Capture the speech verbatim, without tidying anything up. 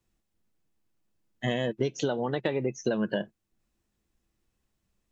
হ্যাঁ, দেখছিলাম অনেক আগে দেখছিলাম এটা।